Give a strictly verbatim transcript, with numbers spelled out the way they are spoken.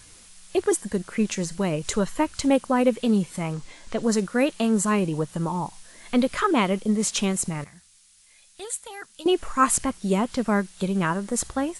It was the good creature's way to affect to make light of anything that was a great anxiety with them all, and to come at it in this chance manner. "Is there any prospect yet of our getting out of this place?"